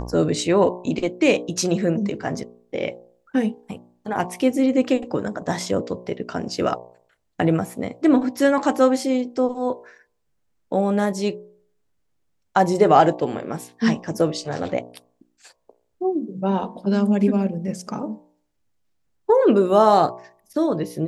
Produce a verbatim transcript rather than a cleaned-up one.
鰹節を入れていち、にふんっていう感じで、はいはい、厚削りで結構なんか出汁を取ってる感じはありますね。でも普通の鰹節と同じ味ではあると思います。うん、はい、鰹節なので。昆布はこだわりはあるんですか？昆布はそうですね。